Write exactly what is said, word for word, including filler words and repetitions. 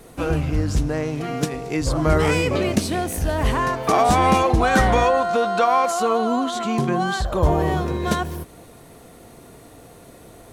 His name is Murray. Oh, we're both adults, so who's keeping score?